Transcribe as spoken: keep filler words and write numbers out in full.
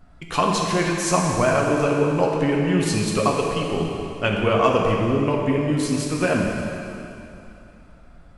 Be concentrated somewhere where they will not be a nuisance to other people, and where other people will not be a nuisance to them.